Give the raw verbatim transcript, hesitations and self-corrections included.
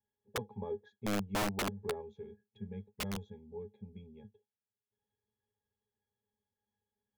Bookmarks in your web browser to make browsing more convenient.